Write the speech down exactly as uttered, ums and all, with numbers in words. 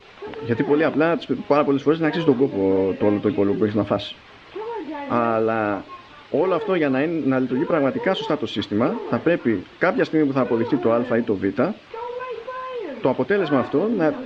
Γιατί πολύ απλά, πάρα πολλές φορές δεν αξίζει τον κόπο το όλο το υπόλοιπο που έχεις να φας. Αλλά όλο αυτό για να, είναι, να λειτουργεί πραγματικά σωστά το σύστημα, θα πρέπει κάποια στιγμή που θα αποδειχτεί το α ή το β, το αποτέλεσμα αυτό να